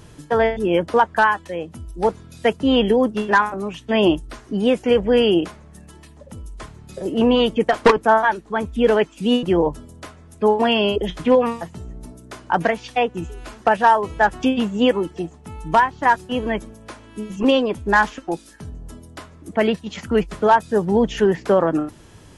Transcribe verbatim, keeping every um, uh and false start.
делать плакаты. Вот такие люди нам нужны. Если вы имеете такой талант монтировать видео, то мы ждем вас. Обращайтесь, пожалуйста, активизируйтесь. Ваша активность изменит нашу политическую ситуацию в лучшую сторону.